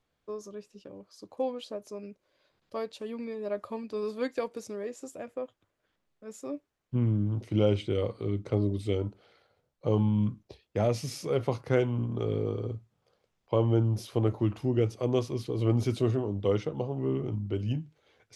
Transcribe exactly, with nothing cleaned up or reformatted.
So, so richtig auch so komisch, halt so ein deutscher Junge, der da kommt. Also es wirkt ja auch ein bisschen racist einfach, weißt du? Hm, vielleicht, ja, äh, kann so gut sein. Ähm, ja, es ist einfach kein, äh, vor allem wenn es von der Kultur ganz anders ist. Also wenn es jetzt zum Beispiel in Deutschland machen will, in Berlin.